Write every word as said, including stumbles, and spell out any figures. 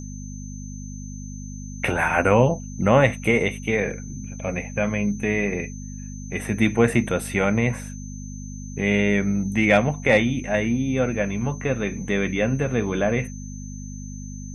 Claro, no, es que, es que honestamente ese tipo de situaciones, eh, digamos que hay, hay organismos que re- deberían de regular